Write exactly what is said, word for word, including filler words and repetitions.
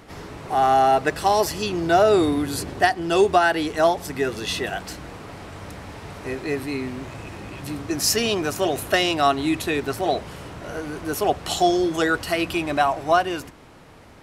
uh, because he knows that nobody else gives a shit. If, if you if you've been seeing this little thing on YouTube, this little uh, this little poll they're taking about what is